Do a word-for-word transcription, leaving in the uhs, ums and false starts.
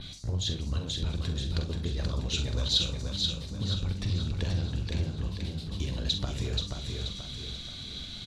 Un ser humano es parte del todo que llamamos universo, una parte limitada en el tiempo y en el espacio, espacio, espacio.